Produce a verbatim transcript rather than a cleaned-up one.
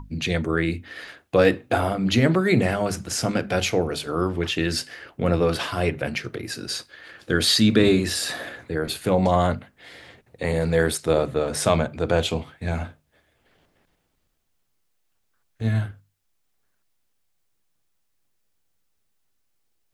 Jamboree. But um, Jamboree now is at the Summit Betchel Reserve, which is one of those high adventure bases. There's Sea Base, there's Philmont, and there's the the Summit, the Betchel. Yeah, yeah.